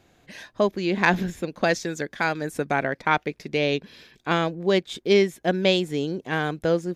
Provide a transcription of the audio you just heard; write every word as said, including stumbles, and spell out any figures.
Hopefully you have some questions or comments about our topic today, um, which is amazing. Um, those who